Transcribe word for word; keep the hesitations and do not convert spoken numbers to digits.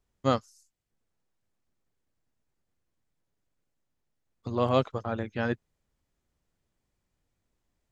تمام. الله اكبر عليك يعني.